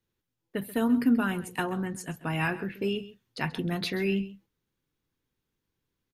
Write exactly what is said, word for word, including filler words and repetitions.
The film combines elements of biography, documentary.